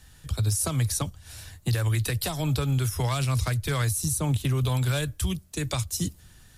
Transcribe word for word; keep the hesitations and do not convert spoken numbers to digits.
près de Saint-Mexan. Il abritait quarante tonnes de fourrage, un tracteur et six cents kilos d'engrais. Tout est parti